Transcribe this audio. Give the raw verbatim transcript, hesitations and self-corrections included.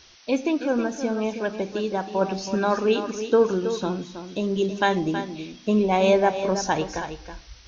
Esta información es repetida por Snorri Sturluson en Gylfaginning, en la Edda prosaica.